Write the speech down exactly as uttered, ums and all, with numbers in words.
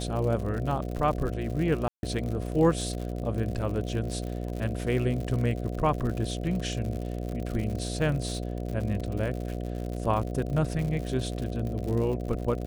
however, not properly realizing the force of intelligence and failing to make a proper distinction between sense and intellect, thought that nothing existed in the world but what